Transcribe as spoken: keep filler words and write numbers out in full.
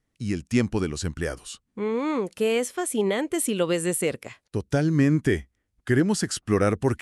y el tiempo de los empleados. Mm, que es fascinante si lo ves de cerca. Totalmente. Queremos explorar por